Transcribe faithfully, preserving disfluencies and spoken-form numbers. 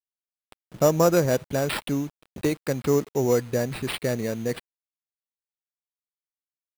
Her mother had plans to take control over Dan Shiskania next